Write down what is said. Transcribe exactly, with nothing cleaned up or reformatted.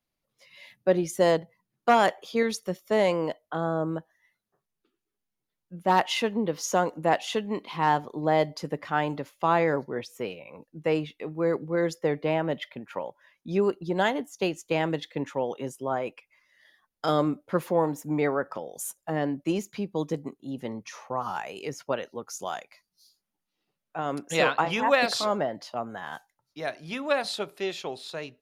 But he said, "But here's the thing, um" that shouldn't have sunk that shouldn't have led to the kind of fire we're seeing. They sh where where's their damage control? U United States damage control is like, um, performs miracles, and these people didn't even try, is what it looks like. Um, so Yeah, I have to U S comment on that. Yeah, U S officials say